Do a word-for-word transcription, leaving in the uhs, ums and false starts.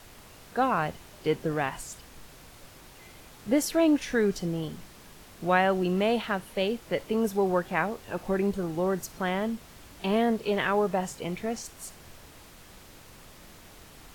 God did the rest. This rang true to me. While we may have faith that things will work out according to the Lord's plan and in our best interests,